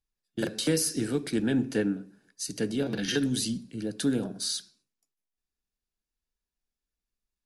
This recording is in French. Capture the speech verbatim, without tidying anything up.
La pièce évoque les mêmes thèmes, c'est-à-dire la jalousie et la tolérance.